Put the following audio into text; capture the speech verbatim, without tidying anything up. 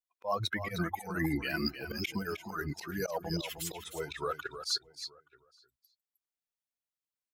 Boggs began recording again, eventually recording three albums for Folkways Records.